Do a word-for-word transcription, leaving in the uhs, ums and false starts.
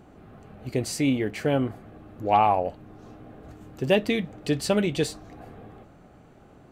You can see your trim. Wow. Did that dude, did somebody just...